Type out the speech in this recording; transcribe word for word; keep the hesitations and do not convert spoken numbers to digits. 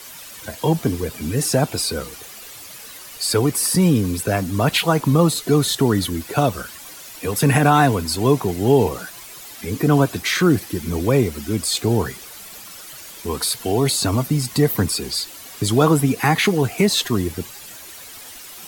I opened with in this episode. So it seems that much like most ghost stories we cover, Hilton Head Island's local lore ain't gonna let the truth get in the way of a good story. We'll explore some of these differences, as well as the actual history of the